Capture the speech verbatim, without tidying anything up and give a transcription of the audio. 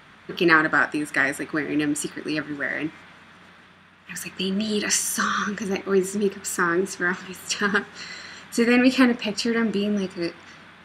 freaking out about these guys like wearing them secretly everywhere, and I was like, they need a song, because I always make up songs for all my stuff. So then we kind of pictured them being like a